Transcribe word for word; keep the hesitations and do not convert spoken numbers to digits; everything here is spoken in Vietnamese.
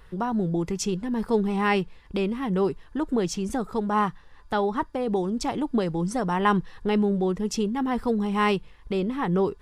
ba mùng bốn tháng chín năm hai nghìn không trăm hai mươi hai đến Hà Nội lúc mười chín giờ không ba. Tàu H P bốn chạy lúc mười bốn giờ ba mươi lăm ngày mùng bốn tháng chín năm hai nghìn không trăm hai mươi hai đến Hà Nội